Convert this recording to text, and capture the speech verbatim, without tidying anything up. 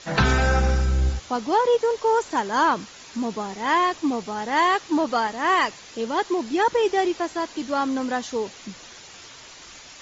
خوږو اوریدونکو سلام، مبارک مبارک مبارک. هیواد مو بیا په اداري فساد کې دوام نمره شو.